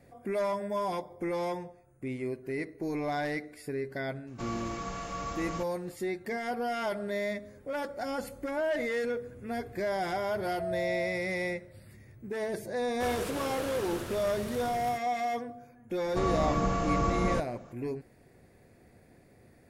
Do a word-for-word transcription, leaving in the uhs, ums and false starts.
plong moplong piyuti pulaik Sri Kandi timun sigarane lat asbail negarane this is waru doyong doyong ini ya belum